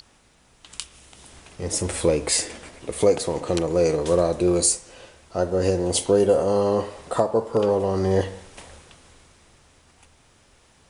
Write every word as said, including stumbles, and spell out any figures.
and some flakes. The flakes won't come till later. What I'll do is I'll go ahead and spray the uh, copper pearl on there.